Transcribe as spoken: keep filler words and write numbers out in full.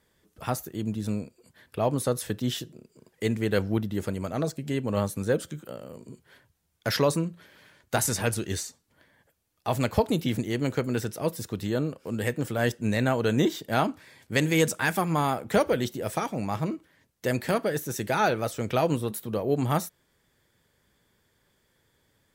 hast eben diesen Glaubenssatz für dich, entweder wurde dir von jemand anders gegeben oder hast ihn selbst ge- äh, erschlossen, dass es halt so ist. Auf einer kognitiven Ebene könnte man das jetzt ausdiskutieren und hätten vielleicht einen Nenner oder nicht. Ja, wenn wir jetzt einfach mal körperlich die Erfahrung machen, dem Körper ist es egal, was für einen Glaubenssatz du da oben hast.